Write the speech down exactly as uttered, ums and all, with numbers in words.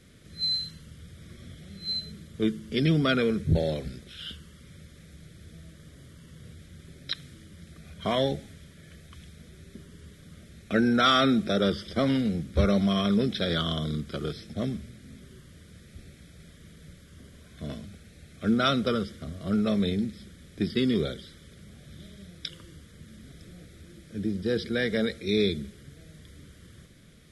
with innumerable forms. How? Annantarastham paramanuchayantarastham. Uh, Annantarastham. Anna means this universe. It is just like an egg.